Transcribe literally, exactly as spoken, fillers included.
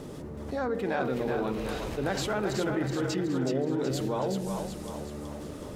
Yeah, we can add another one. The next round is going to be pretty long as well.